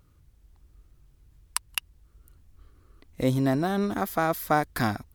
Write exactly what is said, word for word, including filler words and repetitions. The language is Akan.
Ahinanan afaafa ka